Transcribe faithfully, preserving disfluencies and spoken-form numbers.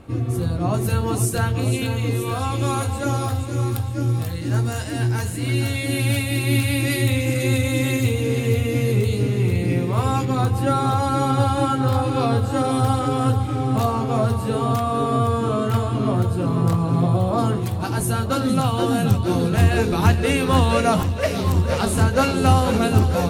صراط مستقیم آقا جان نبع عظیم آقا جان آقا جان آقا جان آقا جان اسد الله القول بعدني مولا اسد الله القول